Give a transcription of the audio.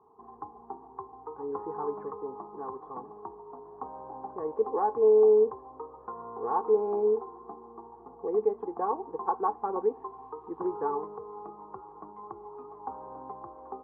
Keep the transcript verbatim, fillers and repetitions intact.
And you'll see how interesting that will turn. Yeah, you keep wrapping, wrapping. When you get to the down, the part, last part of it, you put it down.